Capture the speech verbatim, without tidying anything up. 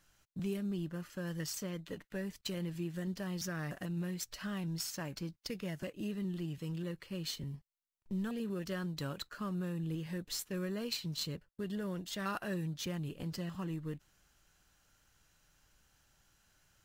The amoeba further said that both Genevieve and Isaiah are most times sighted together, even leaving location. Nollywood Un dot com only hopes the relationship would launch our own Jenny into Hollywood.